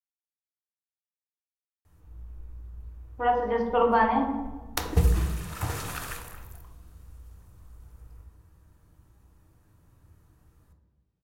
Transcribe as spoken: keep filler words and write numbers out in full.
थोड़ा सजेस्ट करो गाने।